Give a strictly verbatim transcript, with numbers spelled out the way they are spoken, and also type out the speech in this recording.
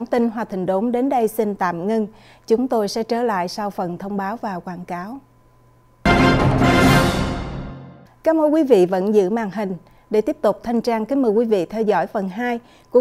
Tin Hoa Thịnh Đốn đến đây xin tạm ngưng. Chúng tôi sẽ trở lại sau phần thông báo và quảng cáo. Cảm ơn quý vị vẫn giữ màn hình. Để tiếp tục, Thanh Trang kính mời quý vị theo dõi phần hai của